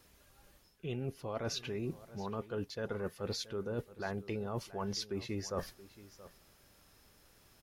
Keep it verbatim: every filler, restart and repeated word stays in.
In forestry, monoculture refers to the planting of one species of